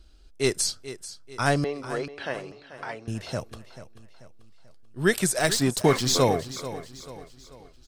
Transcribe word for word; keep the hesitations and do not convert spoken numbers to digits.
It's, it's, it's I'm in great pain. I need help. Rick is actually a tortured soul.